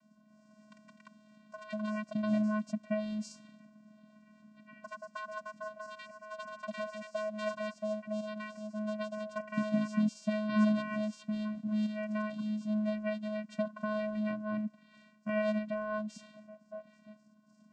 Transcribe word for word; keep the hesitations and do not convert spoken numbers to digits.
We're not using the regular truck car we have on. Bird dogs.